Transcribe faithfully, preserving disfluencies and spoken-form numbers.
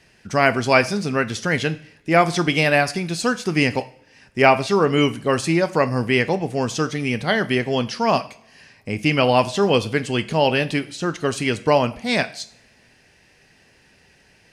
Driver's license and registration, the officer began asking to search the vehicle. The officer removed Garcia from her vehicle before searching the entire vehicle and trunk. A female officer was eventually called in to search Garcia's bra and pants.